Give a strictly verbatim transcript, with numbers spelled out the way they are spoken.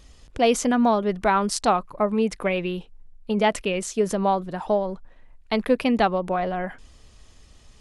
Place in a mold with brown stock or meat gravy. In that case, use a mold with a hole, and cook in double boiler.